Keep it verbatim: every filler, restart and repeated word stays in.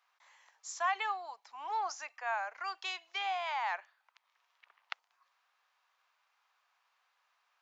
Салют, музыка, руки вверх!